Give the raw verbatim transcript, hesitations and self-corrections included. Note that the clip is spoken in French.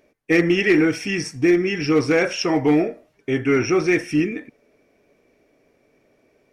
Émile est le fils d'Émile Joseph Chambon et de Joséphine.